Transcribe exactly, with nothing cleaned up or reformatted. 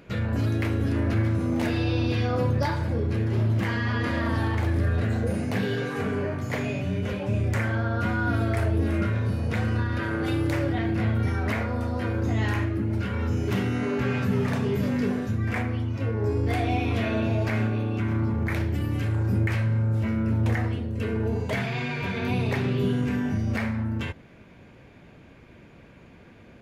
Eu gosto de brincar, de super-herói, uma aventura atrás da outra, brinco e divertido muito bem, muito bem.